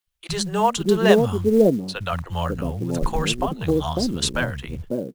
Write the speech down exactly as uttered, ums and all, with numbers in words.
"It is not a dilemma," said Doctor Martineau, with a corresponding loss of asperity.